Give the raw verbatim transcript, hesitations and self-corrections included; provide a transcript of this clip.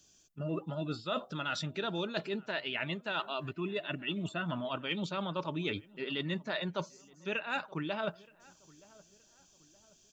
ما هو ما هو بالظبط، ما انا عشان كده بقول لك انت يعني انت آه، بتقول لي أربعين مساهمه، ما هو أربعين مساهمه ده طبيعي، لان انت انت في فرقه كلها.